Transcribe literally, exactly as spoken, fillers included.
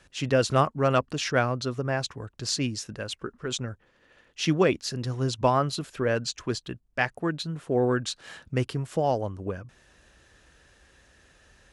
She does not run up the shrouds of the mastwork to seize the desperate prisoner. She waits until his bonds of threads, twisted backwards and forwards, make him fall on the web.